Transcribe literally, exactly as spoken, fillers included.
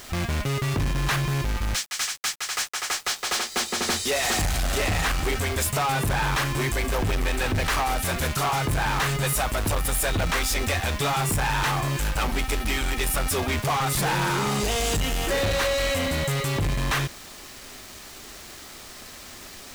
Yeah, yeah, we bring the stars out. We bring the women and the cars and the cards out. Let's have a toast, a celebration, get a glass out. And we can do this until we pass out. Let it play.